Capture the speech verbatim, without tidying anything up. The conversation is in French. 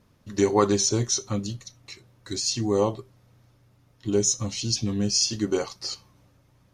Des rois d'Essex indique que Siward laisse un fils nommé Sigebert.